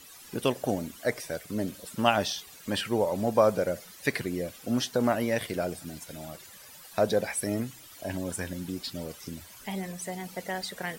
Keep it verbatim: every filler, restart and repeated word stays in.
يطلقون أكثر من اثني عشر مشروع ومبادرة فكرية ومجتمعية خلال ثمان سنوات. هاجر حسين، أهلا وسهلا بيك، نورتينا. أهلا وسهلا فتاة، شكرا